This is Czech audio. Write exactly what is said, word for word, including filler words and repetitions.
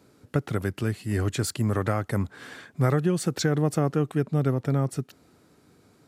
Petr Wittlich je jihočeským rodákem. Narodil se dvacátého třetího května devatenáct set